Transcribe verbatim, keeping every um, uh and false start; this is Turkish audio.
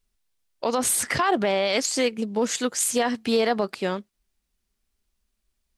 O da sıkar be. Sürekli boşluk siyah bir yere bakıyorsun.